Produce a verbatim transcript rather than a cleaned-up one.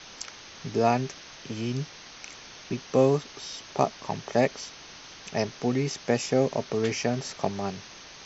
Blanc Inn People's Park Complex and Police Special Operations Command